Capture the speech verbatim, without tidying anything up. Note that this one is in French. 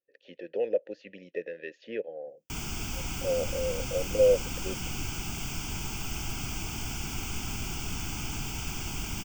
qui te donne la possibilité d'investir en, en, en, en or.